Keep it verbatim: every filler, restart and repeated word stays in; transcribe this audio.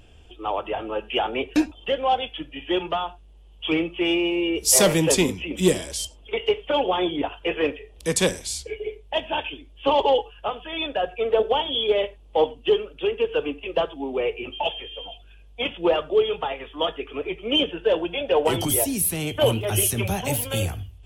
Now the annual January to December twenty seventeen. Yes. It, it's still one year, isn't it? It is. Exactly. So I'm saying that in the one year of twenty seventeen that we were in office, you know, if we are going by his logic, you know, it means that within the one year, so, yeah, the improvement